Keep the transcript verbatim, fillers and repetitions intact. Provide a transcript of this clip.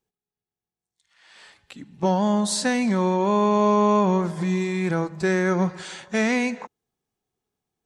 Que bom, Senhor, vir ao teu encontro.